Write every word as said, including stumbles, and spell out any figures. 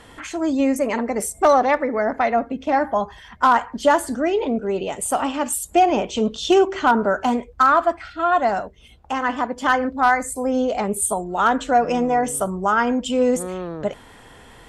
actually using, and I'm going to spill it everywhere if I don't be careful, uh, just green ingredients. So I have spinach and cucumber and avocado, and I have Italian parsley and cilantro in there, some lime juice, mm. but